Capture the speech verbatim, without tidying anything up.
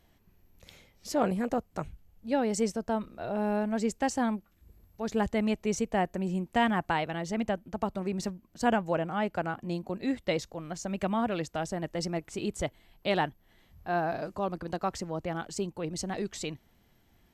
Se on ihan totta. Joo, ja siis, tota, no siis tässä voisi lähteä miettimään sitä, että mihin tänä päivänä, se mitä tapahtunut viimeisen sadan vuoden aikana niin kuin yhteiskunnassa, mikä mahdollistaa sen, että esimerkiksi itse elän kolmekymmentäkaksivuotiaana sinkkuihmisenä yksin,